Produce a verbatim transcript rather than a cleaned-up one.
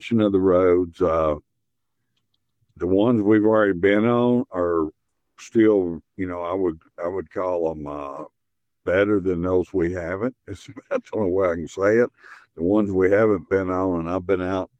of the roads. Uh, the ones we've already been on are still, you know, I would I would call them uh, better than those we haven't. It's, that's the only way I can say it. The ones we haven't been on, and I've been out